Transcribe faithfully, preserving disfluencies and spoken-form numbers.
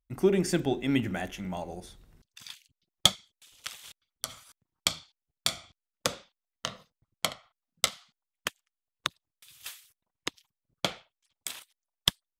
including simple image matching models.